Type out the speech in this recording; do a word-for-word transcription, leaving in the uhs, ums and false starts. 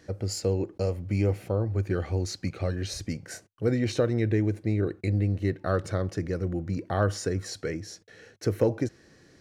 Episode of Be Affirmed with your host, Speak Collier Speaks. Whether you're starting your day with me or ending it, our time together will be our safe space to focus